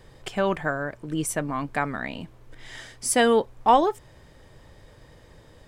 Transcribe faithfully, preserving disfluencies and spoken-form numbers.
killed her, Lisa Montgomery. So all of